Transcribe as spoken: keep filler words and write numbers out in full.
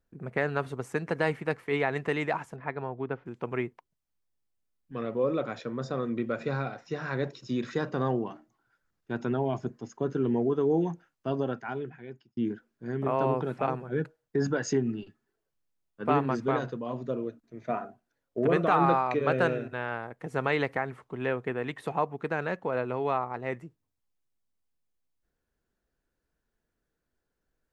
المكان نفسه. بس انت ده هيفيدك في ايه؟ يعني انت ليه دي احسن حاجة موجودة في التمريض؟ ما انا بقول لك عشان مثلا بيبقى فيها فيها حاجات كتير، فيها تنوع، فيها تنوع في التاسكات اللي موجوده جوه. تقدر اتعلم حاجات كتير، فاهم؟ انت اه، ممكن اتعلم فاهمك. حاجات تسبق سني، فدي فاهمك بالنسبه لي فاهمك. هتبقى افضل وتنفعني. طب انت وبرضه عندك عامة، آه، آه، كزمايلك يعني في الكلية وكده، ليك صحاب وكده هناك ولا اللي هو على الهادي؟